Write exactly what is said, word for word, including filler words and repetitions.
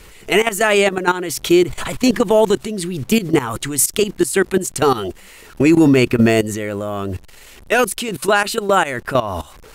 And as I am an honest kid, I think of all the things we did now to escape the serpent's tongue. We will make amends ere long. Else Kid Flash a liar call.